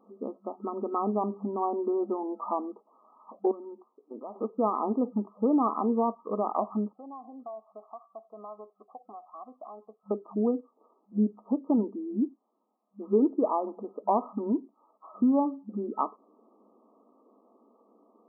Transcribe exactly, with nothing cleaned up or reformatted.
ist, dass man gemeinsam zu neuen Lösungen kommt. Und das ist ja eigentlich ein schöner Ansatz oder auch ein schöner Hinweis für Fachkräfte, mal so zu gucken, was habe ich eigentlich für Tools, wie ticken die, sind die eigentlich offen für die Aktion.